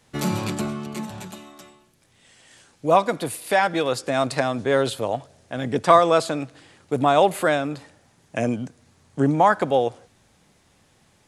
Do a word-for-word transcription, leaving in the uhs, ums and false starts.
Welcome to fabulous downtown Bearsville and a guitar lesson with my old friend and remarkable